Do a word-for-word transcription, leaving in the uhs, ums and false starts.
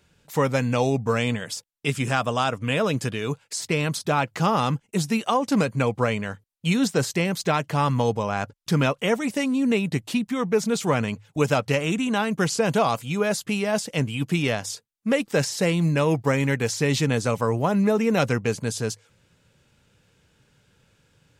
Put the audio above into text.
For the no-brainers. If you have a lot of mailing to do, Stamps dot com is the ultimate no-brainer. Use the Stamps dot com mobile app to mail everything you need to keep your business running with up to eighty-nine percent off U S P S and U P S. Make the same no-brainer decision as over one million other businesses.